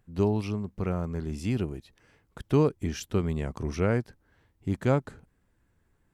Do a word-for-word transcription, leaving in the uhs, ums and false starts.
должен проанализировать, кто и что меня окружает, и как